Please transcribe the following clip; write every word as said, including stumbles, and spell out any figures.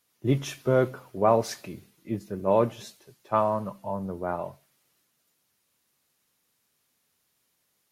Lichberg Welsky is the largest town on the Wel.